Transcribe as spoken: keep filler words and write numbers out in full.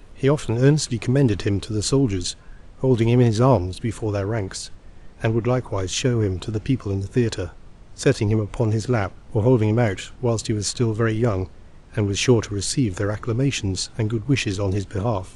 He often earnestly commended him to the soldiers, holding him in his arms before their ranks, and would likewise show him to the people in the theatre, setting him upon his lap, or holding him out whilst he was still very young, and was sure to receive their acclamations and good wishes on his behalf.